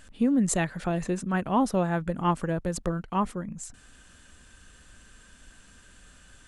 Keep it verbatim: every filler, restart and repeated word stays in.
Human sacrifices might also have been offered up as burnt offerings.